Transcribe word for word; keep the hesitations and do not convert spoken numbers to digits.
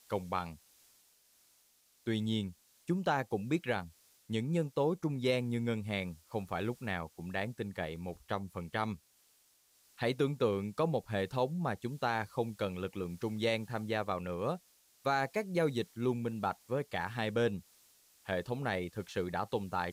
công bằng. Tuy nhiên, chúng ta cũng biết rằng những nhân tố trung gian như ngân hàng không phải lúc nào cũng đáng tin cậy một trăm phần trăm. Hãy tưởng tượng có một hệ thống mà chúng ta không cần lực lượng trung gian tham gia vào nữa và các giao dịch luôn minh bạch với cả hai bên. Hệ thống này thực sự đã tồn tại